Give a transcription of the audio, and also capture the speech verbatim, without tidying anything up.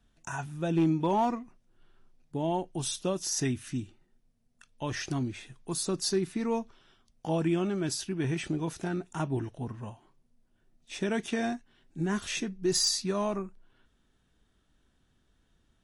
اولین بار با استاد سیفی آشنا میشه. استاد سیفی رو قاریان مصری بهش میگفتن ابوالقرا، چرا که نقش بسیار